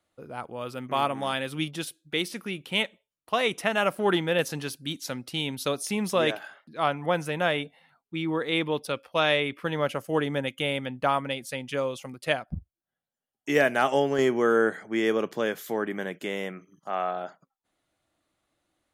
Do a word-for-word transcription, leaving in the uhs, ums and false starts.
that was. And bottom mm-hmm. line is we just basically can't play ten out of forty minutes and just beat some team. So it seems like yeah. on Wednesday night, we were able to play pretty much a forty minute game and dominate Saint Joe's from the tip. Yeah, not only were we able to play a forty minute game, uh,